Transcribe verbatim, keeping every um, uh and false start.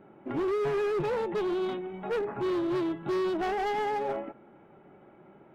जिंदगी उसी की है।